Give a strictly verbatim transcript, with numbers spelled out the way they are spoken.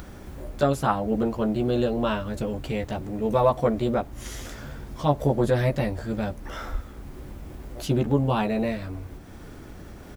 เจ้าสาวกูเป็นคนที่ไม่เรื่องมากเขาจะโอเคแต่มึงรู้ป่ะว่าคนที่แบบครอบครัวกูจะให้แต่งคือแบบชีวิตวุ่นวายแน่ๆ